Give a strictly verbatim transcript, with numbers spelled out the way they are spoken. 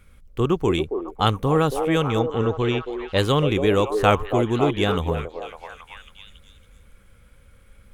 তদুপৰি, আন্তঃৰাষ্ট্ৰীয় নিয়ম অনুসৰি এজন লিবেৰ'ক চাৰ্ভ কৰিবলৈ দিয়া নহয়।